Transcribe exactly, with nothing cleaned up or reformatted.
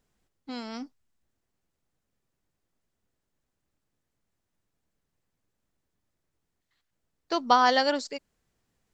हम्म। तो बाल अगर उसके